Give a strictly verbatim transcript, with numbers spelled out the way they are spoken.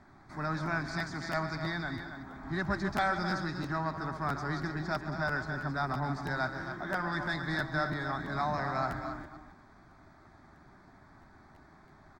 when I was running sixth or seventh again, and he didn't put two tires on this week. He drove up to the front, so he's going to be a tough competitor. It's going to come down to Homestead. I, I got to really thank V F W and, and all our uh,